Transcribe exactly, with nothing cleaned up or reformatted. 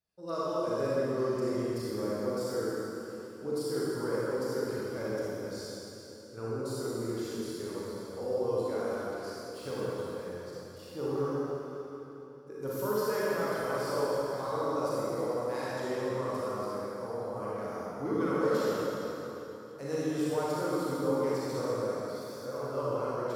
level, and then you really dig into like what's their what's their grit, what's their competitiveness, you know, what's their leadership skills. All those guys are just killers, man. Just killer. The first day when I saw Kyle Gillespie going at Jalen Brunson, I was like, oh my God, we were gonna reach him. And then you just watch those two go against each other. Like, I don't know, I'm